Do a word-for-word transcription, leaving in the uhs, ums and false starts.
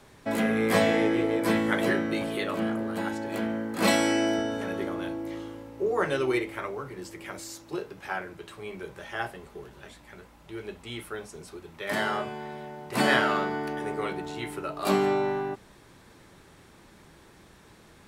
And then kind of hear a big hit on that last end. Kind of dig on that. Or another way to kind of work it is to kind of split the pattern between the, the halving chords. Actually kind of doing the D, for instance, with a down, down, and then going to the G for the up.